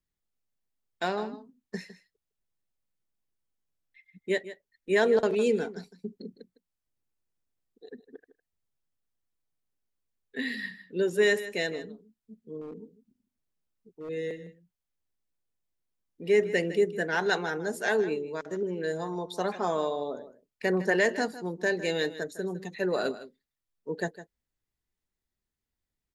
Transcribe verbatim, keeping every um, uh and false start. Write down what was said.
آه. ي يالّا بينا. لُذاذ كانوا. إمم. و جدًا، جدًا، علّق مع الناس أوي، وبعدين هُم بصراحة كانوا تلاتة في منتهى الجمال، تمثيلهم كان حلو أوي، وكانت